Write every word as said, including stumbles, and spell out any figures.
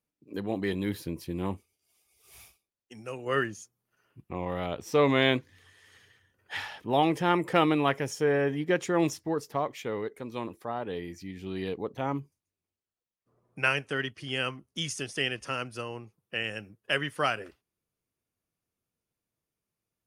it won't be a nuisance, you know? No worries. All right. So, man, long time coming. Like I said, you got your own sports talk show. It comes on on Fridays, usually at what time? nine thirty p.m. Eastern Standard Time Zone, and every Friday.